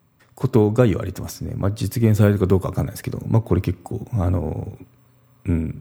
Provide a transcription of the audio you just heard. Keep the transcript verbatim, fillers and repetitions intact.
ことが言われてますね。まあ、実現されるかどうかわかんないですけど、まあ、これ結構、あの、うん、